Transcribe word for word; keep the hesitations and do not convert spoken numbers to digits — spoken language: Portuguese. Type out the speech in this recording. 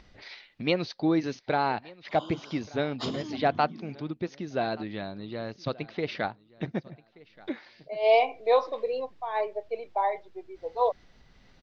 menos coisas pra ficar pesquisando, né? Você já tá com tudo pesquisado já, né? Já só tem que fechar. É, meu sobrinho faz aquele bar de bebida doce.